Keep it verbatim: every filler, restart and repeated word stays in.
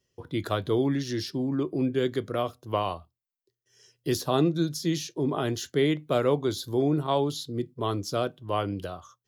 die katholische Schule untergebracht war. Es handelt sich um ein spätbarockes Wohnhaus mit Mansardwalmdach.